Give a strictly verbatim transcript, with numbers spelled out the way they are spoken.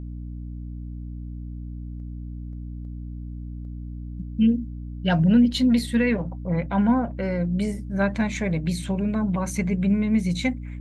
Hı. Ya bunun için bir süre yok. Ee, ama e, biz zaten şöyle bir sorundan bahsedebilmemiz için